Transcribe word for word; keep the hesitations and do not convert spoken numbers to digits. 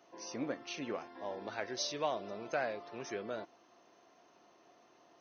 行稳致远啊。我们还是希望能在同学们